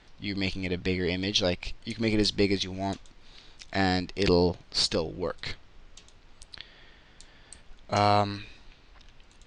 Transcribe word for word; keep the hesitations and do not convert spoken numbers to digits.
you're making it a bigger image. Like, you can make it as big as you want and it'll still work. Um,